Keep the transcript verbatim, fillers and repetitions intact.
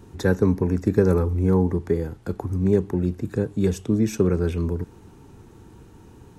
en política de la Unió Europea, economia política i estudis sobre desenvolupament.